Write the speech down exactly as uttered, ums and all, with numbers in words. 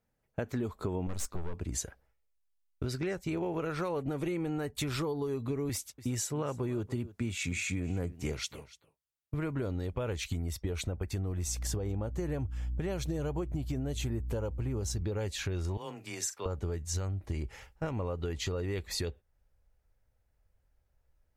от легкого морского бриза. Взгляд его выражал одновременно тяжелую грусть и слабую трепещущую надежду. Влюбленные парочки неспешно потянулись к своим отелям, пляжные работники начали торопливо собирать шезлонги и складывать зонты, а молодой человек все